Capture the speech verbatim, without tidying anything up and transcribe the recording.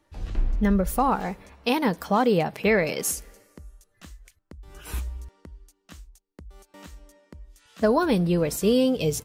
Number four. Ana Claudia Perez. The woman you are seeing is